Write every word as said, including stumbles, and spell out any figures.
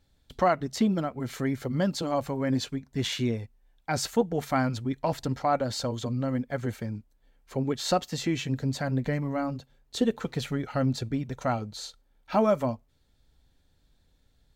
Proudly teaming up with Free for Mental Health Awareness Week this year. As football fans, we often pride ourselves on knowing everything, from which substitution can turn the game around to the quickest route home to beat the crowds. However,